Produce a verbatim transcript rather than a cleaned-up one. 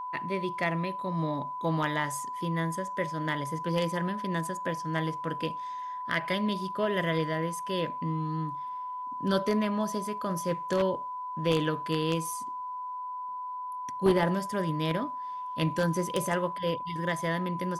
dedicarme como, como a las finanzas personales, especializarme en finanzas personales, porque acá en México la realidad es que mmm, no tenemos ese concepto de lo que es cuidar nuestro dinero. Entonces es algo que desgraciadamente nos